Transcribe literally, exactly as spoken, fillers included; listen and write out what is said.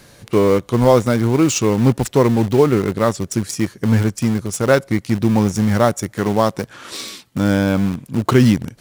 Тобто Коновалець навіть говорив, що ми повторимо долю якраз оцих всіх еміграційних осередків, які думали з еміграції керувати е, Україною.